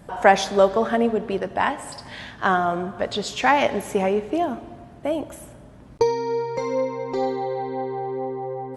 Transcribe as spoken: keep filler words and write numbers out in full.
Fresh local honey would be the best, um, but just try it and see how you feel. Thanks.